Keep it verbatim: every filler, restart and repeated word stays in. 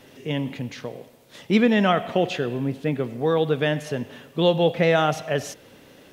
in control. Even in our culture, when we think of world events and global chaos as